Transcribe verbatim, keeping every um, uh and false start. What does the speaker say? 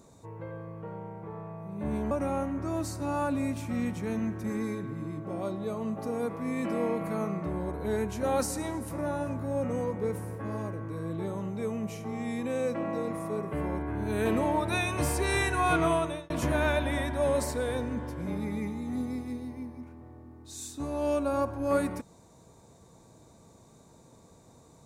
Ignorando salici gentili, baglia un tepido candor e già si infrangono beffarde le onde uncine del fervor e nude insinuano nel gelido sentir. Sola puoi te